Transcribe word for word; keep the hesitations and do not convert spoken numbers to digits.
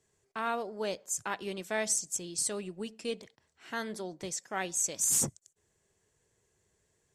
Our wits at university so we could handle this crisis.